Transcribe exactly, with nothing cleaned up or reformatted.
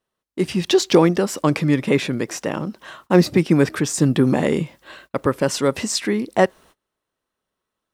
If you've just joined us on Communication Mixdown, I'm speaking with Kristin Du Mez, a professor of history at